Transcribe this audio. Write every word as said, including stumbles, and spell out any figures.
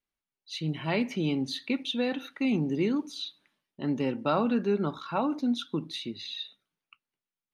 Syn heit hie in skipswerfke yn Drylts en dêr boude er noch houten skûtsjes.